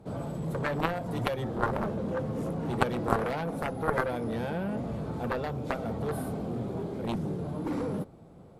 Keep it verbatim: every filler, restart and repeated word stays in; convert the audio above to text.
Sebanyak tiga ribu orang, tiga ribu orang, satu orangnya adalah empat ratus ribu.